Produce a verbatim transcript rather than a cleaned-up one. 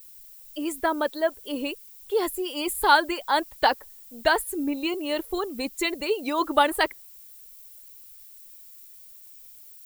ਇਸ ਦਾ ਮਤਲਬ ਇਹ ਕੀ ਅਸੀਂ ਇਸ ਸਾਲ ਦੇ ਅੰਤ ਤੱਕ ਦਸ ਮਿਲੀਅਨ ਈਅਰਫੋਨ ਵੇਚਣ ਦੇ ਯੋਗ ਬਣ ਸਕ